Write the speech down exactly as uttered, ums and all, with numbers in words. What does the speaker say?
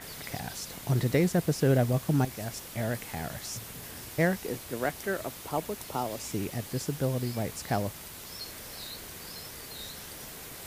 Cast. On today's episode, I welcome my guest, Eric Harris. Eric is Director of Public Policy at Disability Rights California.